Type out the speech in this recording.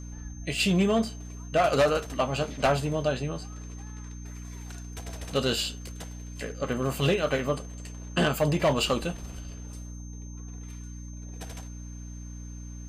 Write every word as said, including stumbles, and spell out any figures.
Ik zie niemand. Daar, daar, daar, laat maar zijn. Daar is niemand, daar is niemand. Dat is... Oh, dit wordt van, links, oh, dit wordt van die kant beschoten.